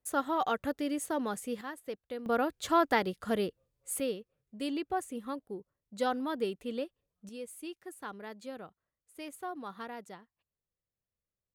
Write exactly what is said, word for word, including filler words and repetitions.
ଶହ ଅଠତିରିଶ ମସିହା ସେପ୍ଟେମ୍ବର ଛଅ ତାରିଖରେ ସେ ଦିଲୀପ ସିଂହଙ୍କୁ ଜନ୍ମ ଦେଇଥିଲେ, ଯିଏ ଶିଖ୍ ସାମ୍ରାଜ୍ୟର ଶେଷ ମହାରାଜା ।